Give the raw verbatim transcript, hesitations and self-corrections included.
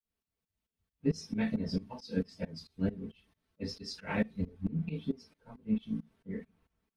This mechanism also extends to language, as described in the communications accommodation theory.